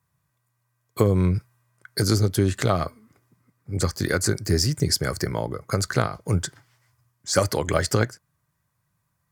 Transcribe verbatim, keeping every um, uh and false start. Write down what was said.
Ähm, es ist natürlich klar, sagte die Ärztin, der sieht nichts mehr auf dem Auge, ganz klar. Und ich sagte auch gleich direkt,